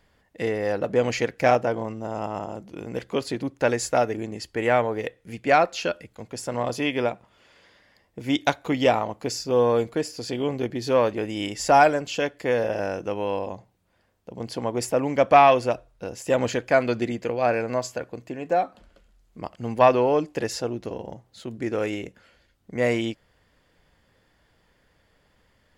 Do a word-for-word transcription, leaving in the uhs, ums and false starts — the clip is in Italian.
E l'abbiamo cercata con, uh, nel corso di tutta l'estate, quindi speriamo che vi piaccia e con questa nuova sigla vi accogliamo a questo, in questo secondo episodio di Silent Check. Eh, dopo, dopo insomma questa lunga pausa eh, stiamo cercando di ritrovare la nostra continuità, ma non vado oltre e saluto subito i miei